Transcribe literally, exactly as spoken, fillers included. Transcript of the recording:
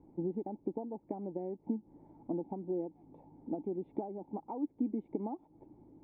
Sie sich hier ganz besonders gerne wälzen und das haben sie jetzt natürlich gleich erstmal ausgiebig gemacht.